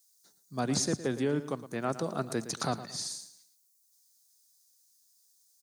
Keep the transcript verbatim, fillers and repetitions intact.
Maryse perdió el campeonato ante James.